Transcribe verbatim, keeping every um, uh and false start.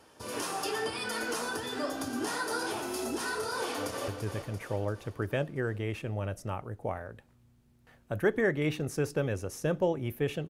To the controller to prevent irrigation when it's not required. A drip irrigation system is a simple, efficient